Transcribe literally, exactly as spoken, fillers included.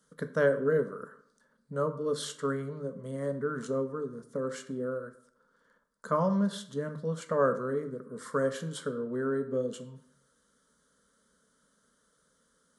Look at that river, noblest stream that meanders over the thirsty earth, calmest, gentlest artery that refreshes her weary bosom.